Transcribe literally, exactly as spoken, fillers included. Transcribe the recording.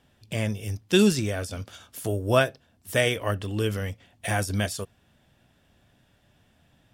and enthusiasm for what they are delivering as a message.